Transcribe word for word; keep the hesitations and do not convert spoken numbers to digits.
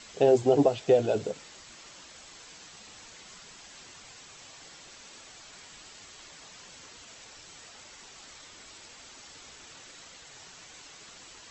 En azından başka yerlerde.